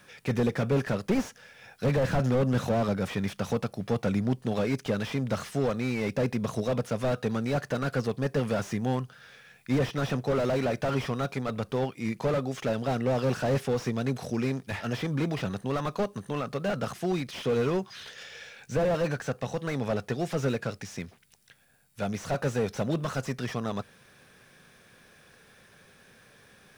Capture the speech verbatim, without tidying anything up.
כדי לקבל כרטיס. רגע אחד מאוד מכוער אגב, שנפתחות הקופות, אלימות נוראית, כי אנשים דחפו, אני הייתה איתי בחורה בצבא, תימניה קטנה כזאת, מטר והסימון, היא ישנה שם כל הלילה, הייתה ראשונה כמעט בתור, היא, כל הגוף שלה אמרה, אני לא אראה לך איפה, סימנים כחולים, אנשים בלי בושה, נתנו לה מכות, נתנו לה, אתה יודע, דחפו, התשתוללו, זה היה רגע קצת פחות נעים, אבל הטירוף הזה לכרטיסים, והמשחק הזה צמוד מחצית ראשונה,